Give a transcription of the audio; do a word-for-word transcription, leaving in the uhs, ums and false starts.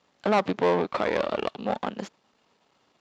a lot of people require a lot more honesty